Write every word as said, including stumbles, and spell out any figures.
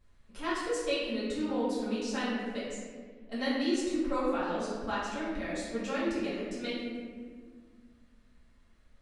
The cast is taken in two molds from each side of the face, and then these two profiles of plaster of Paris were joined together to make it.